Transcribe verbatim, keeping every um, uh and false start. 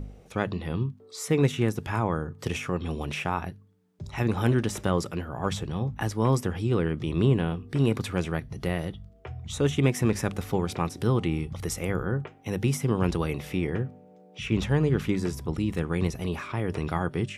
threaten him, saying that she has the power to destroy him in one shot. Having hundreds of spells under her arsenal, as well as their healer, being Mina, being able to resurrect the dead. So she makes him accept the full responsibility of this error, and the Beast Tamer runs away in fear. She internally refuses to believe that Rain is any higher than garbage,